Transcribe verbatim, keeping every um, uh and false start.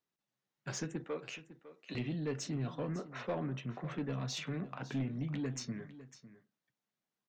À cette époque, les villes latines et Rome forment une confédération appelée Ligue latine.